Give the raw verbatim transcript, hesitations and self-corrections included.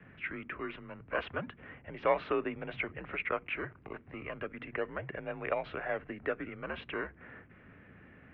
Tourism Investment, and he's also the Minister of Infrastructure with the N W T government. And then we also have the Deputy Minister